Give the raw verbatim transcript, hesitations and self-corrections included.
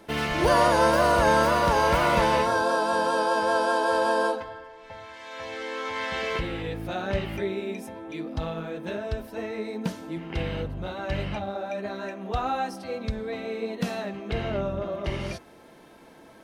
If I freeze, you are the flame. You melt my heart, I'm washed in your rain. I know